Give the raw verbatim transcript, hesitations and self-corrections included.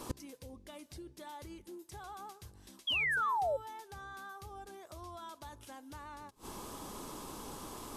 Di o ka ithuta dintho go tswa ho wena hore o a batlana.